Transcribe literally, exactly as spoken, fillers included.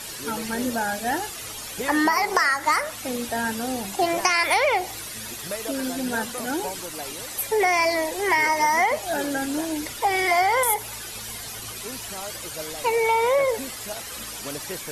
అమ్మని బాగా అమ్మని బాగా తింటాను తింటాను ఇది మాత్రం వాళ్ళను